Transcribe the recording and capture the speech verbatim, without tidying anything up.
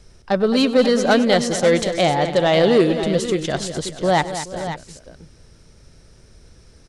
I believe it is unnecessary to add that I allude to Mister Justice Blackstone.